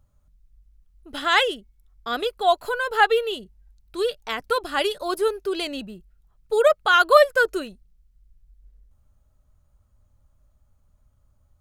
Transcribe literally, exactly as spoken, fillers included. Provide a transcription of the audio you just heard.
ভাই, আমি কখনও ভাবিনি তুই এত ভারী ওজন তুলে নিবি! পুরো পাগল তো তুই!